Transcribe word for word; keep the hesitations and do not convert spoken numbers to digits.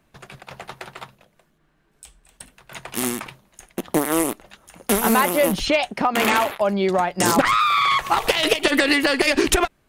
Imagine shit coming out on you right now. Okay, okay, okay, okay, okay.